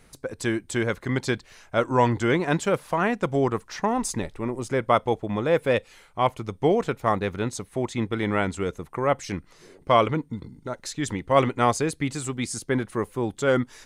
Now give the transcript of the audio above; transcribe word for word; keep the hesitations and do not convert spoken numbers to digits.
to, to have committed uh, wrongdoing and to have fired the board of Transnet when it was led by Popo Molefe after the board had found evidence of fourteen billion rands worth of corruption. Parliament, excuse me, Parliament now says Peters will be suspended for a full term